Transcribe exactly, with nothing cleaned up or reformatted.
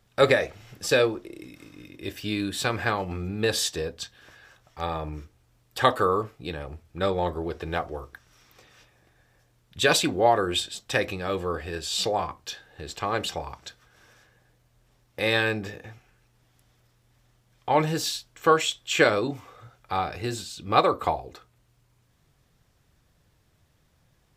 Okay, so if you somehow missed it, um, Tucker, you know, no longer with the network. Jesse Watters is taking over his slot, his time slot. And on his first show, uh, his mother called.